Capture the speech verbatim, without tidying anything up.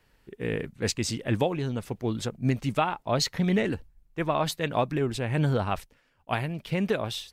øh, hvad skal jeg sige, alvorligheden af forbrydelser, men de var også kriminelle. Det var også den oplevelse, han havde haft. Og han kendte også